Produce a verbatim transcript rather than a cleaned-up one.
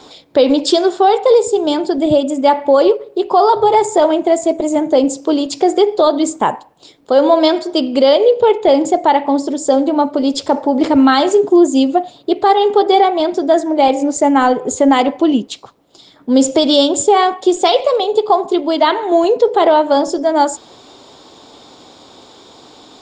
permitindo o fortalecimento de redes de apoio e colaboração entre as representantes políticas de todo o Estado. Foi um momento de grande importância para a construção de uma política pública mais inclusiva e para o empoderamento das mulheres no cenário, cenário político. Uma experiência que certamente contribuirá muito para o avanço da nossa